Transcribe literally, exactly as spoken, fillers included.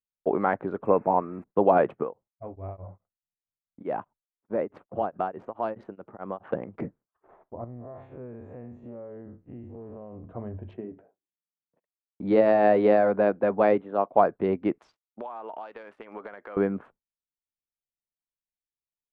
what we make as a club on the wage bill. Oh, wow. Yeah. It's quite bad. It's the highest in the Prem, I think. I'm uh, coming for cheap. Yeah, yeah. Their their wages are quite big. It's while I don't think we're going to go in